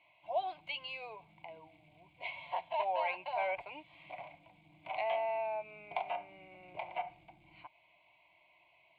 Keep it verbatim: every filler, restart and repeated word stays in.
Haunting you. Oh. Boring person. Um...